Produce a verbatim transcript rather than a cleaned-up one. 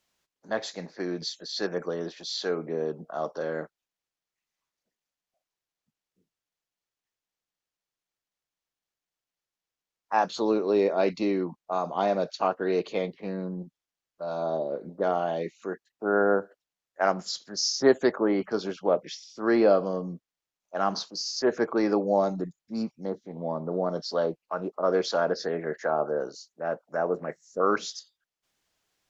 Mexican food specifically is just so good out there. Absolutely, I do. Um, I am a Taqueria Cancun uh, guy for sure. And I'm specifically because there's what, there's three of them, and I'm specifically the one, the deep mission one, the one that's like on the other side of Cesar Chavez. That that was my first.